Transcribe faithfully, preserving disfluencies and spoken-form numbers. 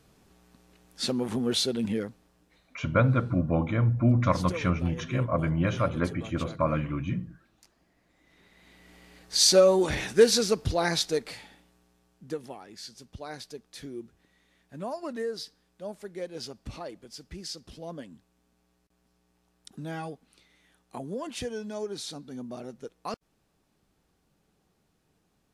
some of whom are sitting here. Czy będę półbogiem, półczarnoksiężniczkiem, aby mieszać, lepić i rozpalać ludzi? So this is a plastic device. It's a plastic tube. And all it is, don't forget, is a pipe. It's a piece of plumbing. Now, I want you to notice something about it that